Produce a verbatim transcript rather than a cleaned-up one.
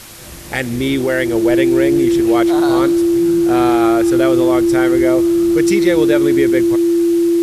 and me wearing a wedding ring. You should watch uh-huh. Haunt. Uh, so that was a long time ago. But T J will definitely be a big part.